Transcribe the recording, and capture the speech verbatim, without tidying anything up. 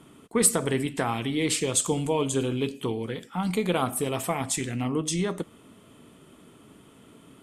Questa brevità riesce a sconvolgere il lettore anche grazie alla facile analogia